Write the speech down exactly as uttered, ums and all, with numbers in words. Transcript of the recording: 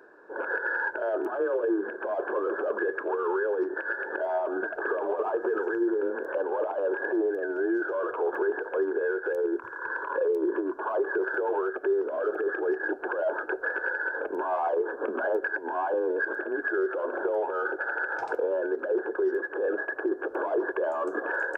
Uh, my only thoughts on the subject were really, um, from what I've been reading and what I have seen in news articles recently, there's a, a the price of silver is being artificially suppressed by banks buying futures on silver, and basically this tends to keep the price down.